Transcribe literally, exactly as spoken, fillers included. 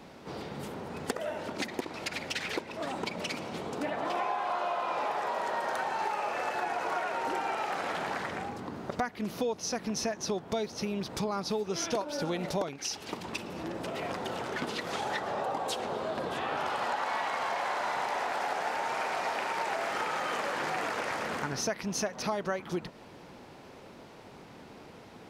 A back and forth second set saw both teams pull out all the stops to win points. And a second set tiebreak with